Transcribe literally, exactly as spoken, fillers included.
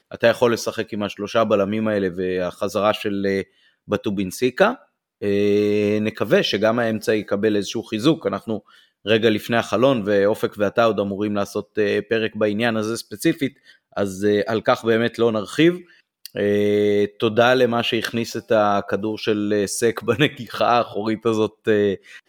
אתה יכול לשחק עם השלושה בלמים האלה, והחזרה של בטובינסיקה, נקווה שגם האמצע יקבל איזשהו חיזוק, אנחנו רגע לפני החלון, ואופק ואתה עוד אמורים לעשות פרק בעניין הזה ספציפית, אז על כך באמת לא נרחיב, תודה למה שהכניס את הכדור של סק בנגיחה האחורית הזאת